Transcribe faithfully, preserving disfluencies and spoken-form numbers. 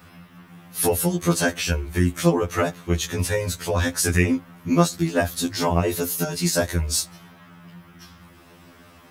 For full protection, the ChloraPrep, which contains chlorhexidine, must be left to dry for thirty seconds.